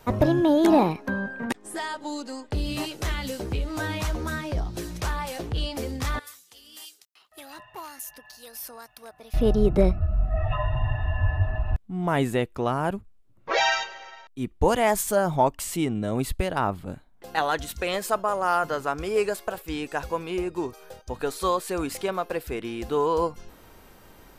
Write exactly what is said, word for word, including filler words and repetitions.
A primeira. Eu aposto que eu sou a tua preferida. Mas é claro. E por essa, Roxy não esperava. Ela dispensa baladas, amigas pra ficar comigo, porque eu sou seu esquema preferido.